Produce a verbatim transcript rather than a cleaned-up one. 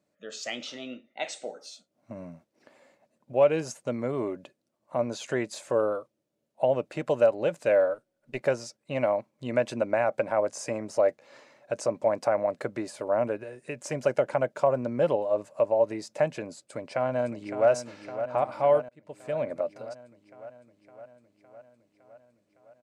they're sanctioning exports. Hmm. What is the mood on the streets for all the people that live there? Because, you know, you mentioned the map and how it seems like at some point in time one could be surrounded. It seems like they're kind of caught in the middle of, of all these tensions between China and the U S. How, how are people feeling about this?